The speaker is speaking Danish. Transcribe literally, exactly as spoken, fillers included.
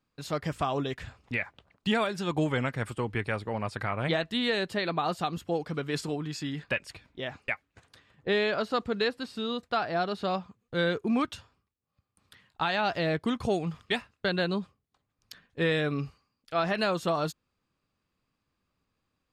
så kan farvelægge. Ja. De har jo altid været gode venner, kan jeg forstå, Pia Kjærsgaard og Naser Khader, ikke? Ja, de uh, taler meget samme sprog, kan man vist roligt sige. Dansk. Ja. ja. Øh, og så på næste side, der er der så øh, Umut, ejer af Guldkrogen, ja. blandt andet. Øh, og han er jo så også